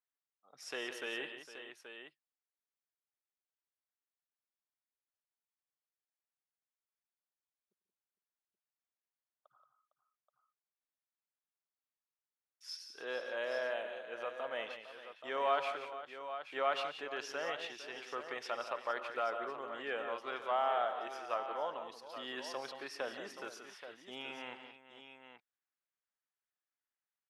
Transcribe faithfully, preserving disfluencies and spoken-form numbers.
Sei, sei, sei, sei. É, é, exatamente. E eu acho, e eu acho interessante, se a gente for pensar nessa parte da agronomia, nós levar esses agrônomos que são especialistas em